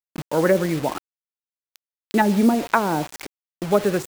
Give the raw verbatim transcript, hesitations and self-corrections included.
or whatever you want. Now, you might ask, what does a